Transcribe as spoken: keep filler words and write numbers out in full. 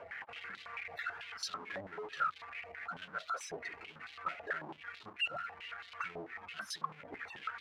something water and acetic in pattern picture to assimilate